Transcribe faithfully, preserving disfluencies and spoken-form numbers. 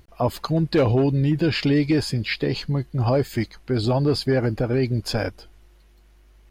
Aufgrund der hohen Niederschläge sind Stechmücken häufig, besonders während der Regenzeit.